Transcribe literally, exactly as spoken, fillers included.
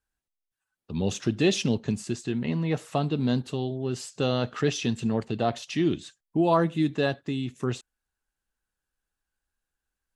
The most traditional consisted mainly of fundamentalist uh, Christians and Orthodox Jews, who argued that the first